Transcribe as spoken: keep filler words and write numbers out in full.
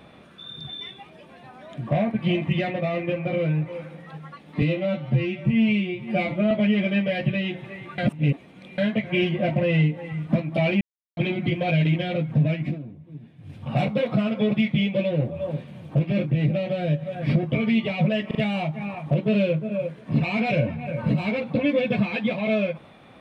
बहुत कीमती है मैदान के अंदर ते मैं बेइज्जती करदा भाजी अगले मैच लई अपने पैंतालीस अपनी भी टीमां रेडी ने हरदो खानपुर की टीम वालों उधर देखना मैं शूटर भी जाफले उधर सागर सागर तू भी कोई दिखा जौहर